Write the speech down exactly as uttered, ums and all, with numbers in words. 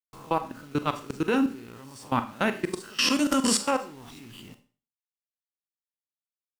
провладних кандидат в президенти Рамосвамі, і що він нам розказував тільки?